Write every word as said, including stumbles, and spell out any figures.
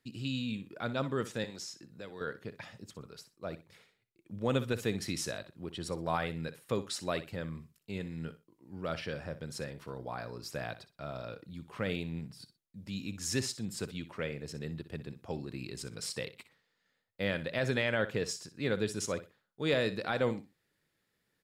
he, a number of things that were, it's one of those, like, one of the things he said, which is a line that folks like him in Russia have been saying for a while, is that uh, Ukraine's, the existence of Ukraine as an independent polity is a mistake. And as an anarchist, you know, there's this like, well, yeah, I don't,